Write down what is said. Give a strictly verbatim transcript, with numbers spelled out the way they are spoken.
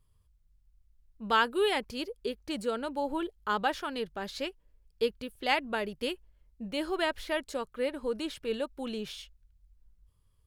বাগুইআটির একটি জনবহুল আবাসনের পাশে একটি ফ্ল্যাটবাড়িতে দেহ ব্যবসার চক্রের হদিশ পেল পুলিশ